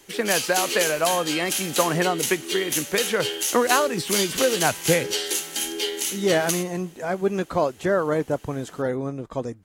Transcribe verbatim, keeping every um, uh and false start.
That's out there that all the Yankees don't hit on the big free agent pitcher. In reality, Sweeney, it's really not the case. Yeah, I mean, and I wouldn't have called Jarrett Wright at that point in his career. I wouldn't have called a